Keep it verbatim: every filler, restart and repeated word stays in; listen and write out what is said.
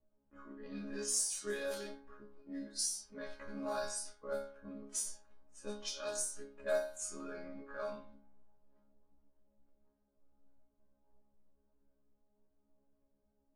to industrially produce mechanized weapons such as the Gatling gun.